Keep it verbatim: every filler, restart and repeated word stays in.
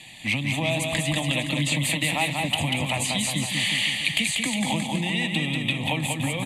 Genevoise, présidente de la Commission fédérale contre le racisme. Qu'est-ce que vous retenez de, de Rolf Block